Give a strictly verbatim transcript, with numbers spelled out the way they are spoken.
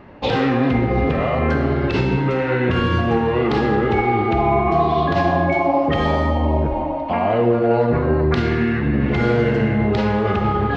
I wanna